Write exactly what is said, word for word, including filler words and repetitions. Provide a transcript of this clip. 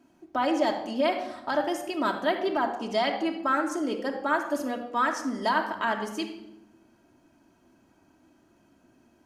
पाई जाती है। और अगर इसकी मात्रा की बात की जाए तो ये पाँच से लेकर पाँच दशमलव पाँच लाख आरबीसी